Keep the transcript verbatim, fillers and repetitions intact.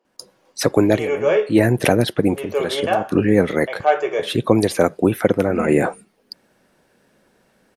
Secundàriament, hi ha entrades per infiltració de la pluja i el reg, així com des de l'aqüífer de l'Anoia.